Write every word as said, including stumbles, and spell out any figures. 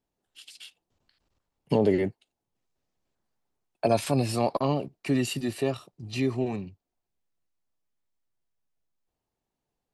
Non, t'inquiète. À la fin de la saison un, que décide de faire Ji-hoon?